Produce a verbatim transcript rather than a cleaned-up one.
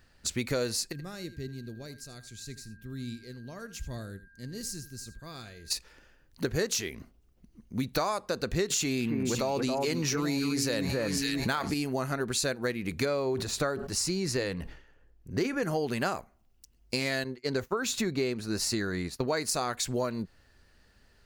It's because, in my opinion, the White Sox are six and three in large part, and this is the surprise, the pitching. We thought that the pitching, with all with the all injuries, the injuries and, and not being one hundred percent ready to go to start the season, they've been holding up. And in the first two games of the series, the White Sox won